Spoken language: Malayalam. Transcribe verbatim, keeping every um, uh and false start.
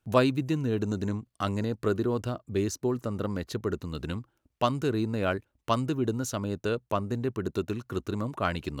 വൈവിധ്യം നേടുന്നതിനും അങ്ങനെ പ്രതിരോധ ബേസ്ബോൾ തന്ത്രം മെച്ചപ്പെടുത്തുന്നതിനും പന്തെറിയുന്നയാൾ പന്ത് വിടുന്ന സമയത്ത് പന്തിന്റെ പിടുത്തത്തിൽ കൃത്രിമം കാണിക്കുന്നു.